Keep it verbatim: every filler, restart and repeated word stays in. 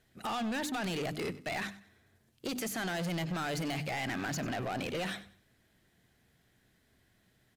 On myös vaniljatyyppejä. Itse sanoisin, että mä olisin ehkä enemmän semmoinen vanilja.